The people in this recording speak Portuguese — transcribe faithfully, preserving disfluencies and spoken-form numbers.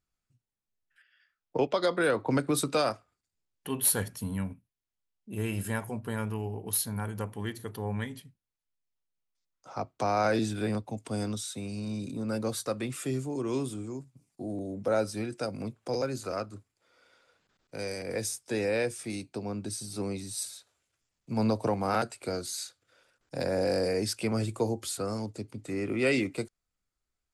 Opa, Gabriel, como é que você tá? Tudo certinho. E aí, vem acompanhando o o cenário da política atualmente? Rapaz, venho acompanhando sim, e o negócio tá bem fervoroso, viu? O Brasil ele tá muito polarizado. É, S T F tomando decisões monocromáticas, é, esquemas de corrupção o tempo inteiro. E aí, o que é que